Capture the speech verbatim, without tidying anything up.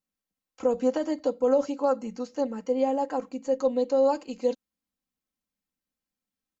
Propietate topologikoak dituzten materialak aurkitzeko metodoak ikertu ditu.